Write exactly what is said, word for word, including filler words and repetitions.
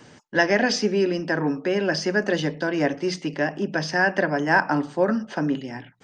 La Guerra Civil interrompé la seva trajectòria artística i passà a treballar al forn familiar.